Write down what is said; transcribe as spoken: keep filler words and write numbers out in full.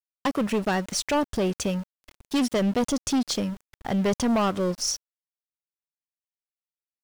I could revive the straw plating, give them better teaching and better models.